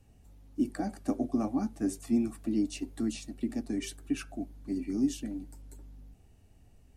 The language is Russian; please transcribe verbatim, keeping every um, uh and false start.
И как-то угловато, сдвинув плечи, точно приготовившись к прыжку, появилась Женя.